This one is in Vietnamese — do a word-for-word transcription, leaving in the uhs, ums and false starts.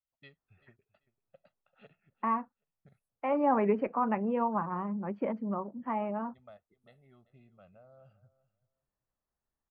À, ê, nhưng mà mấy đứa trẻ con đáng yêu mà nói chuyện chúng nó cũng hay đó. Nhưng mà chị đáng yêu khi mà nó